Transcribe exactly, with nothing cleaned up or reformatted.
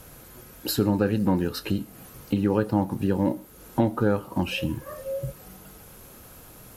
Selon David Bandurski, il y aurait environ en chœurs en Chine.